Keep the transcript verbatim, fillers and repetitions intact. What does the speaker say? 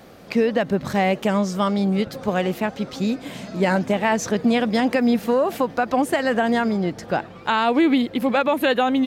queue d'à peu près quinze à vingt minutes pour aller faire pipi. Il y a intérêt à se retenir bien comme il faut. Faut pas penser à la dernière minute, quoi. Ah oui, oui, il faut pas penser à la dernière minute.